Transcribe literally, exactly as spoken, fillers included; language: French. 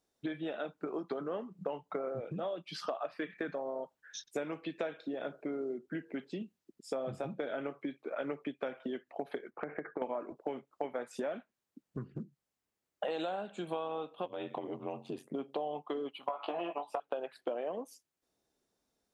deviens un peu autonome. Donc, euh, mm-hmm. non, tu seras affecté dans un hôpital qui est un peu plus petit. Ça mm-hmm. s'appelle un hôpital, un hôpital qui est profé- préfectoral ou pro- provincial. Mm-hmm. Et là, tu vas travailler comme urgentiste le temps que tu vas acquérir une certaine expérience.